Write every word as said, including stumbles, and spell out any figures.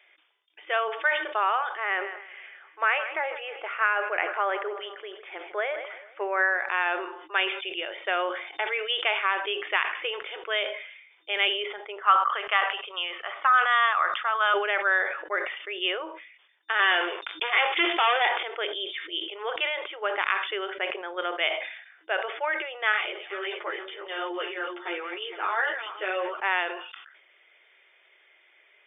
So first of all, um, my strategy is to have what I call like a weekly template for um, my studio. So every week I have the exact same template, and I use something called ClickUp. You can use Asana or Trello, whatever works for you. Um, and I just follow that template each week, and we'll get into what that actually looks like in a little bit. But before doing that, it's really important to know what your priorities are. So um,